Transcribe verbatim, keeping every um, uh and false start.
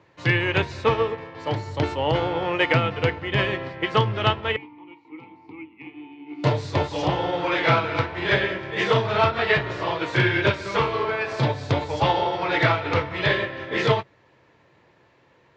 C'est le saut, sans, sans, sans, les gars de la Cuinée, ils ont de la maillette. Sans, sans, sans, les gars de la Cuinée, ils ont de la maillette sans dessus dessous.